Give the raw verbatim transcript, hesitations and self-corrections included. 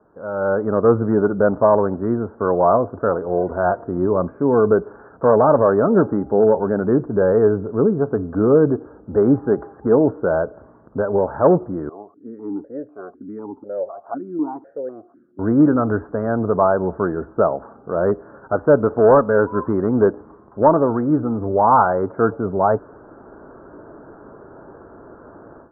Uh, you know, those of you that have been following Jesus for a while, it's a fairly old hat to you, I'm sure, but for a lot of our younger people, what we're going to do today is really just a good basic skill set that will help you in the future to be able to know, like, how do you actually read and understand the Bible for yourself, right? I've said before, it bears repeating, that one of the reasons why churches like